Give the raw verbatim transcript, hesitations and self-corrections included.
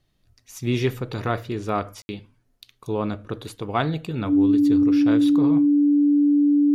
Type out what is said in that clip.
Свіжі фотографії з акції: колона протестувальників на вулиці Грушевського